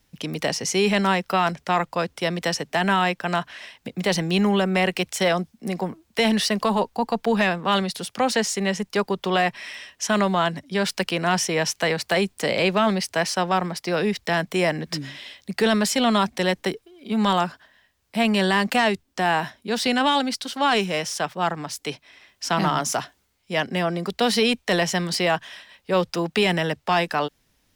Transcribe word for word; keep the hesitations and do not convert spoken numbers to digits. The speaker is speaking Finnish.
mitä se siihen aikaan tarkoitti ja mitä se tänä aikana, mitä se minulle merkitsee. On niin kuin tehnyt sen koko, koko puheen valmistusprosessin ja sitten joku tulee sanomaan jostakin asiasta, josta itse ei valmistaessa varmasti ole yhtään tiennyt. Mm. Niin kyllä mä silloin ajattelen, että Jumala hengellään käyttää jo siinä valmistusvaiheessa varmasti sanansa. Ja, ja ne on niin kuin tosi itselle semmoisia, joutuu pienelle paikalle.